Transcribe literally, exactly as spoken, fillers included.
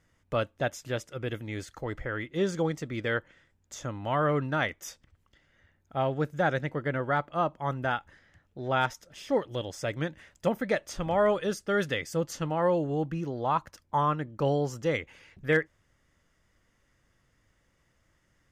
But that's just a bit of news. Corey Perry is going to be there tomorrow night. Uh, with that, I think we're going to wrap up on that last short little segment. Don't forget, tomorrow is Thursday, so tomorrow will be Locked On Gulls Day. There